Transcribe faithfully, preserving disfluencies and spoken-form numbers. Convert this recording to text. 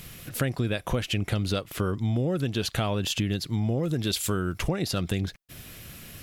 frankly, that question comes up for more than just college students, more than just for twenty-somethings.